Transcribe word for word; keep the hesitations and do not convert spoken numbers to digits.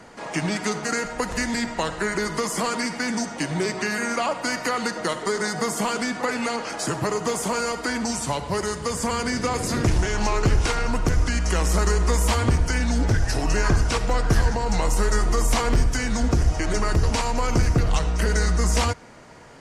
किन्नी grip किन्नी पकड़ दसानी तेनू किन्ने केड़ा ते गल कतर दसानी पहला सिफर दसाया तेनू सफर दसानी दस किन्ने माड़े टाइम कट्टी कसर दसानी तेनू छोलिया चब्बा खावा मसर दसानी तेनू किन्ने मैं कमावा लेक अखर दसानी